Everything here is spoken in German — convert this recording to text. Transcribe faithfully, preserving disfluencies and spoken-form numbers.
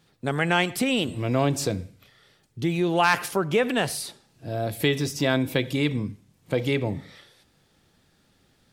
Number nineteen. Nummer neunzehn. Do you lack forgiveness? Äh, fehlt es dir an Vergeben, Vergebung?